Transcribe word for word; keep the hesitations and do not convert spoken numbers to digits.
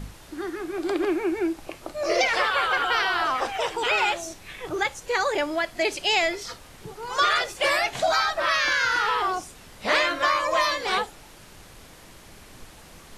This? Let's tell him what this is. Monster Clubhouse! M O N S